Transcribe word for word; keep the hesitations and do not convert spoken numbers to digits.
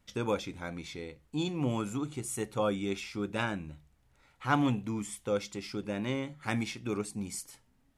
داشته باشید همیشه این موضوع که ستایش شدن همون دوست داشته شدنه همیشه درست نیست.